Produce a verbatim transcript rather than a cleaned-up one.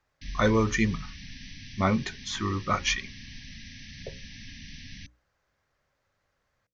Iwo Jima, Mount Suribachi.